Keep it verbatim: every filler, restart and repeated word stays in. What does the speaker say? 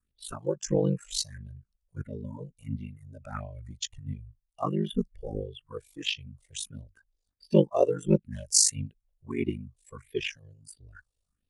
Some were trolling for salmon, with a lone Indian in the bow of each canoe. Others with poles were fishing for smelt. Still others with nets seemed waiting for fishermen's luck.